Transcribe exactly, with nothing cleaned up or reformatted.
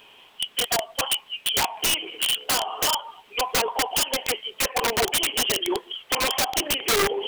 C'est une politique qui a pris. Cependant, nous pouvons comprendre la nécessité pour nous mobiliser, pour nous sensibiliser,